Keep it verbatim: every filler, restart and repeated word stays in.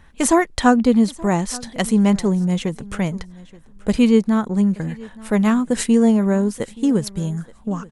His heart tugged in his breast as he mentally measured the print, but he did not linger, for now the feeling arose that he was being watched.